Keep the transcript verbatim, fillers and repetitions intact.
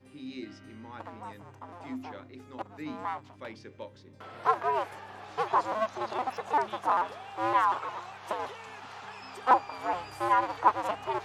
He is, in my opinion, the future, if not the face of boxing. Agreed. Because we continue to believe now. Great. Now you've got the attention.